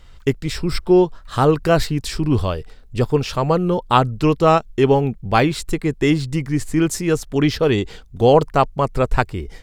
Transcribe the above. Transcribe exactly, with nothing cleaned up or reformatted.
একটি শুষ্ক, হালকা শীত শুরু হয়, যখন সামান্য আর্দ্রতা এবং বাইশ থেকে তেইশ ডিগ্রি সেলসিয়াস পরিসরে গড় তাপমাত্রা থাকে।